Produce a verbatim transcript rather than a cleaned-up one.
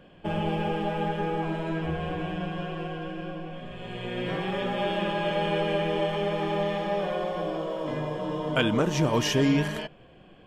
المرجع الشيخ